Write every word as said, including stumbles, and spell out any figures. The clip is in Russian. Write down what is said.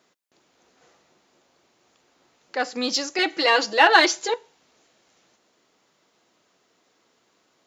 космическая пляж для насти